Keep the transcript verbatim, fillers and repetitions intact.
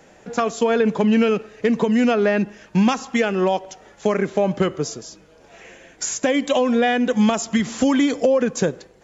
soil in communal, in communal land must be unlocked for reform purposes. State-owned land must be fully audited